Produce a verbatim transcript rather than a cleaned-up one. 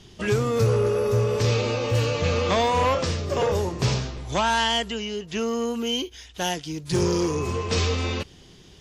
Blue. Oh, oh, why do you do me like you do?